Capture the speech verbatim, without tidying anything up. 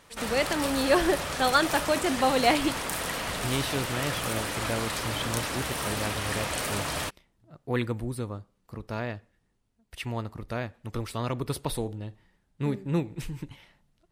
Что в этом у нее таланта хоть отбавляй. Мне еще, знаешь, когда вот смешно шутят, когда говорят, что Ольга Бузова крутая. Почему она крутая? Ну, потому что она работоспособная. Ну, ну,